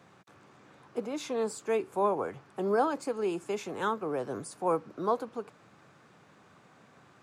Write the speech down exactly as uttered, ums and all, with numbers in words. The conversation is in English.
Addition is straightforward, and relatively efficient algorithms for multiplication